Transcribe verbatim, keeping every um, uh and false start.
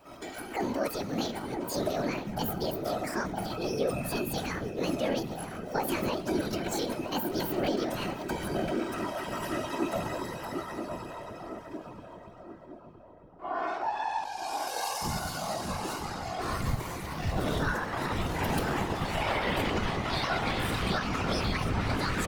更多节目内容，请浏览 S B S 点 com 点 A U 前斜杠 Mandarin 或下载应用程序 S B S Radio App。